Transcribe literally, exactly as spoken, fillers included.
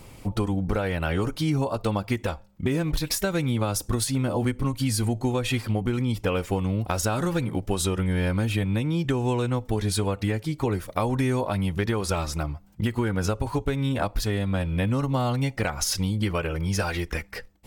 autorů Briana Yorkieho a Toma Kitta. Během představení vás prosíme o vypnutí zvuku vašich mobilních telefonů a zároveň upozorňujeme, že není dovoleno pořizovat jakýkoliv audio ani videozáznam. Děkujeme za pochopení a přejeme nenormálně krásný divadelní zážitek.